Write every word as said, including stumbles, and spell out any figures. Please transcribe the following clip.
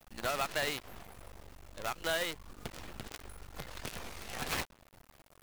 Gì đó bắn đi. Mày bắn đi.